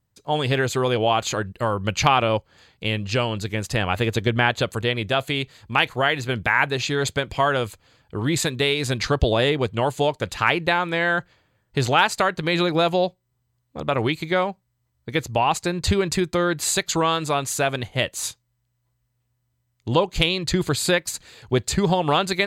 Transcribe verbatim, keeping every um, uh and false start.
only hitters to really watch are, are Machado and Jones against him. I think it's a good matchup for Danny Duffy. Mike Wright has been bad this year, spent part of recent days in triple A with Norfolk. The Tide down there. His last start to Major League level, about a week ago, against Boston, two and two-thirds, six runs on seven hits. Locaine, two for six with two home runs against